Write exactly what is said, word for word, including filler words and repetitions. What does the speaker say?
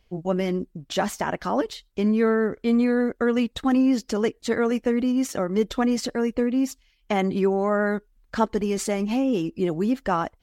woman just out of college in your in your early twenties to late to early thirties or mid twenties to early thirties, and your company is saying, hey, you know, we've got